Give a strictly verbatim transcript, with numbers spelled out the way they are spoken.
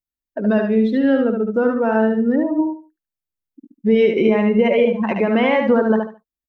ما بيمشيش إلا بالضرب على دماغه. بي يعني ده إيه ح جماد والّا